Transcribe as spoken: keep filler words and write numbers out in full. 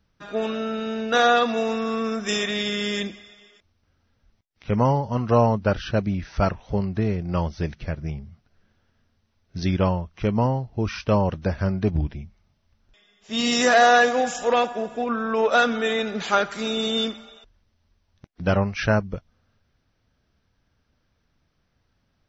كنا منذرین که ما آن را در شبی فرخنده نازل کردیم، زیرا که ما هشدار دهنده بودیم. فیها یفرق كل امر حکیم، در آن شب